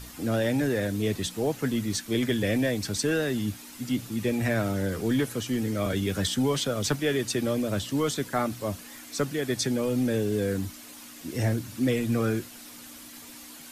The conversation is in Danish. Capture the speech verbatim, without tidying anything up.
Noget andet er mere det store politisk, hvilke lande er interesseret i, i, de, i den her øh, olieforsyning og i ressourcer, og så bliver det til noget med ressourcekamp, og så bliver det til noget med, øh, ja, med noget